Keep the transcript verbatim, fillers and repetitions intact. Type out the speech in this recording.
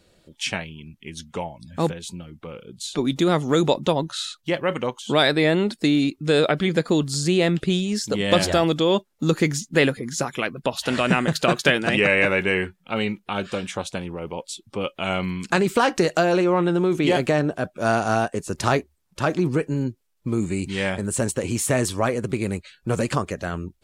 chain is gone if oh, there's no birds. But we do have robot dogs. Yeah, robot dogs. Right at the end, the, the I believe they're called Z M Ps that yeah. bust yeah. down the door. Look, ex- They look exactly like the Boston Dynamics dogs, don't they? Yeah, yeah, they do. I mean, I don't trust any robots, but... Um... And he flagged it earlier on in the movie. Yeah. Again, uh, uh, it's a tight, tightly written movie yeah. in the sense that he says right at the beginning, no, they can't get down